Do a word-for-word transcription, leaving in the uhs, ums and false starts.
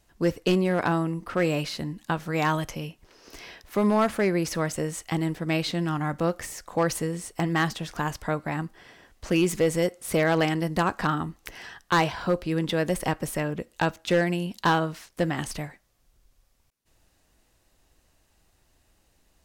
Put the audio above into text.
within your own creation of reality. For more free resources and information on our books, courses, and master's class program, please visit sarah landon dot com. I hope you enjoy this episode of Journey of the Master.